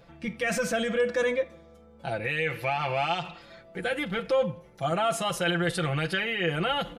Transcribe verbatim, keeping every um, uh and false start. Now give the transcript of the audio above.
कि कैसे सेलिब्रेट करेंगे। अरे वाह वाह पिताजी, फिर तो बड़ा सा सेलिब्रेशन होना चाहिए, है ना?